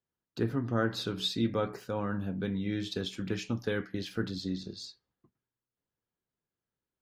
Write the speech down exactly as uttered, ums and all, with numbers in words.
Different parts of sea buckthorn have been used as traditional therapies for diseases.